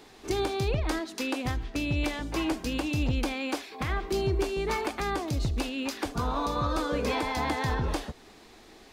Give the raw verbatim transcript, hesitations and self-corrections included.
Day, Ashby, happy, happy B-Day. Happy B-Day, Ashby, oh yeah.